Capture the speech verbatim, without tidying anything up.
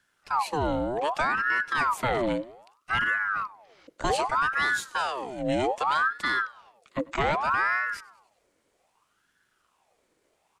Su, ricordati infame. Cose come queste, evidentemente, accadono